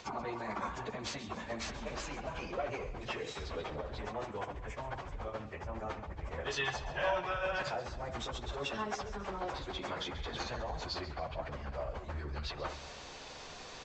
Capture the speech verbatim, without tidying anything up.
I'm a main man, the M C, M C, M C, Lucky, right here. This is Helmet. Hi, this is Mike from Social Distortion. Hi, this is Mike. This is Chief Mike, Chief Chief. This is General. This is Pop talking and uh, you're here with M C Lucky.